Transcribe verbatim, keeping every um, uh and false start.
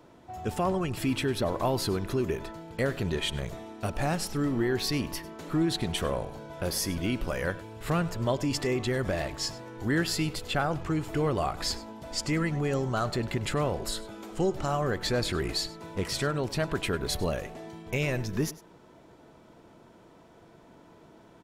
The following features are also included: air conditioning, a pass-through rear seat, cruise control, a C D player, front multi-stage airbags, rear seat child-proof door locks, steering wheel mounted controls, full power accessories, external temperature display, and this